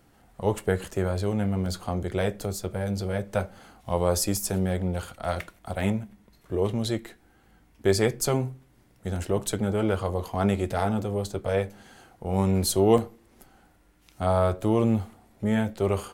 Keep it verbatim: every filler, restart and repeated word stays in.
respektive also nicht, wenn man keinen Begleiter hat dabei und so weiter. Aber es ist eigentlich eine rein Blasmusikbesetzung, mit einem Schlagzeug natürlich, aber keine Gitarren oder was dabei. Und so äh, touren wir durch